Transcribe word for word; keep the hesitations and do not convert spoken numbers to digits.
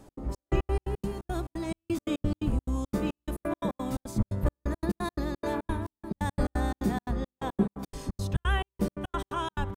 Strike the harp